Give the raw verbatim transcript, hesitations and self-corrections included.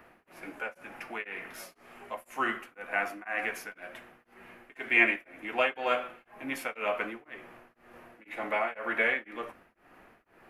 infested twigs, a fruit that has maggots in it. It could be anything. You label it, and you set it up, and you wait. You come by every day, and you look